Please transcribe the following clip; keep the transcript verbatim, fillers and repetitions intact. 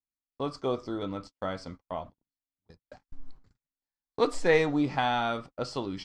let's go through and let's try some problems with that. Let's say we have a solution.